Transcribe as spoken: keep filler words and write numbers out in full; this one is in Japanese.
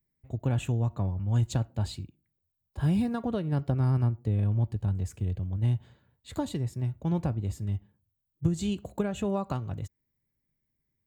小倉昭和館は燃えちゃったし、大変なことになったなぁなんて思ってたんですけれどもね。しかしですね、この度ですね、無事小倉昭和館がです